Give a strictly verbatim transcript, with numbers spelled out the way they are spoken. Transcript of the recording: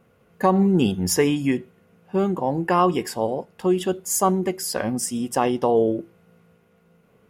今年四月，香港交易所推出新的上市制度